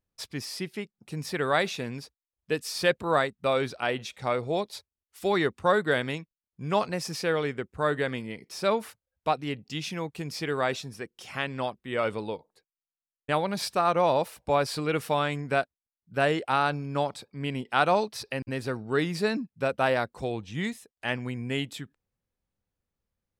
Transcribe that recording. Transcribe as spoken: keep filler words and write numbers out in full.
specific considerations that separate those age cohorts for your programming, not necessarily the programming itself, but the additional considerations that cannot be overlooked. Now, I want to start off by solidifying that they are not mini adults, and there's a reason that they are called youth, and we need to